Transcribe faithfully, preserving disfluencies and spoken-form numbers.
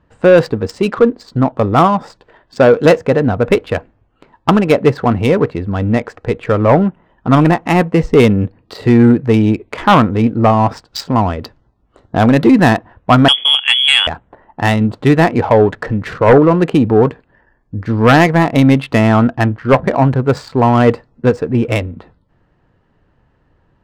first of a sequence, not the last. So let's get another picture. I'm going to get this one here, which is my next picture along, and I'm going to add this in to the currently last slide. Now I'm going to do that by making and do that you hold Control on the keyboard, drag that image down and drop it onto the slide that's at the end.